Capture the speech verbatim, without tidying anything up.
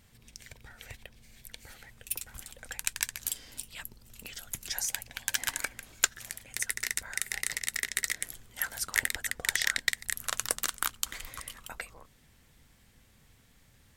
Perfect. Perfect. Perfect. Okay. Yep. You look just like me. It's perfect. Now let's go ahead and put some blush on. Okay.